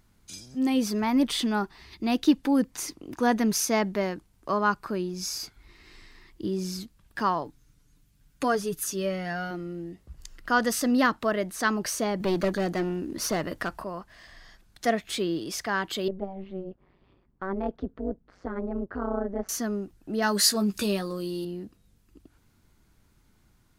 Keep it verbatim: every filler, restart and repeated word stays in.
neizmenično. Neki put gledam sebe ovako iz, iz kao pozicije, um, kao da sam ja pored samog sebe i da gledam sebe kako trči, skače i beži. A neki put sanjam kao da sam ja u svom telu i